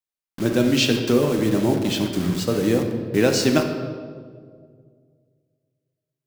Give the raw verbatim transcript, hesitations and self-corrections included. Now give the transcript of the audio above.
Madame Michel Thor, évidemment, qui chante toujours ça d'ailleurs. Et là, c'est Marc.